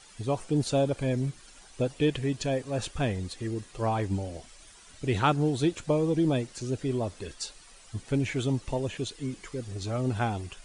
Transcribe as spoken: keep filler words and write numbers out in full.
It is often said of him that did he take less pains he would thrive more, but he handles each bow that he makes as if he loved it, and finishes and polishes each with his own hand.